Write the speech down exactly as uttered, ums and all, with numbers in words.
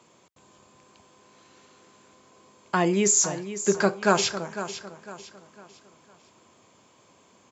алиса ты какашка